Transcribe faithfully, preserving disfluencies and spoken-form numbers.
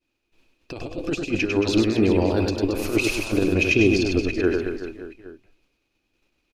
The whole procedure was manual until the first funded machines appeared.